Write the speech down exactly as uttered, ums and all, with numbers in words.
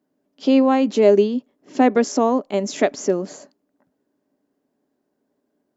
K Y Jelly Fibrosol and Strepsils